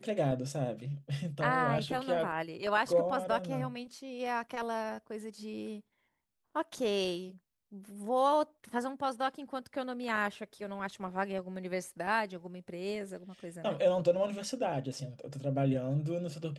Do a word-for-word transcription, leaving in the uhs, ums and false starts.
pegado, sabe? Então eu Ah, acho então que não vale. Eu acho que o agora pós-doc é não. realmente é aquela coisa de, ok, vou fazer um pós-doc enquanto que eu não me acho aqui, eu não acho uma vaga em alguma universidade, alguma empresa, alguma coisa, Não, né? eu não tô numa universidade, assim, eu tô trabalhando no setor